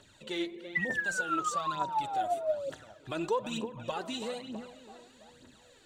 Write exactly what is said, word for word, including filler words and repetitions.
के मुख्तसर नुकसानात की तरफ। बंद गोभी बादी है,